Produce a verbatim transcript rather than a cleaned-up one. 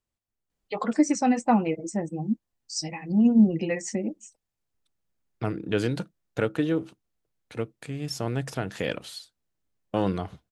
Yo creo que sí son estadounidenses, ¿no? ¿Serán ingleses? No, yo siento, creo que yo, creo que son extranjeros. Oh, no.